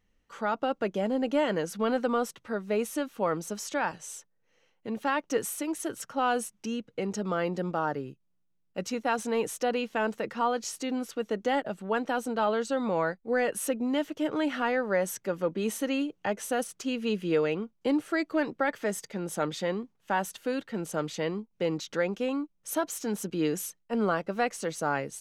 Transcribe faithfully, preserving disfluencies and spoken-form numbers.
crop up again and again as one of the most pervasive forms of stress. In fact, it sinks its claws deep into mind and body. A two thousand eight study found that college students with a debt of one thousand dollars or more were at significantly higher risk of obesity, excess T V viewing, infrequent breakfast consumption, fast food consumption, binge drinking, substance abuse, and lack of exercise.